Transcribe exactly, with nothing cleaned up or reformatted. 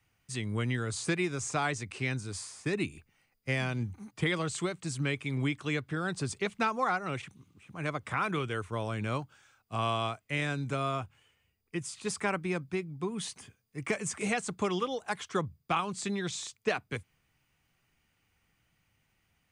When you're a city the size of Kansas City and Taylor Swift is making weekly appearances, if not more. I don't know. She, she might have a condo there for all I know. Uh, and uh, it's just got to be a big boost. It, got, it has to put a little extra bounce in your step if